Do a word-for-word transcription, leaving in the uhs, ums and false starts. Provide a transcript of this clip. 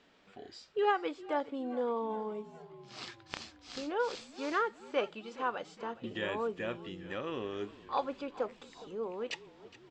You have a stuffy nose. You know, you're not sick. You just have a stuffy nose. You got a stuffy nose. Oh, but you're so cute.